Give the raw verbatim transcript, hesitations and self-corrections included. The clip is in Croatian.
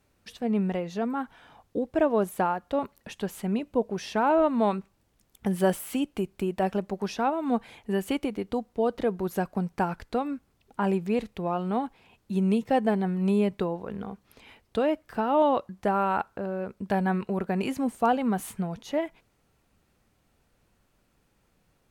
društvenim mrežama upravo zato što se mi pokušavamo zasititi, dakle pokušavamo zasititi tu potrebu za kontaktom, ali virtualno, i nikada nam nije dovoljno. To je kao da, da nam u organizmu fali masnoće